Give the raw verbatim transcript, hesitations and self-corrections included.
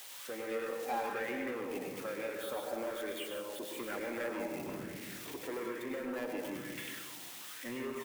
Senhor, آمدیم نمی‌بینیم و اگر ساختمان رئیس تو سینما ندیدیم تو تلویزیون ندیدیم.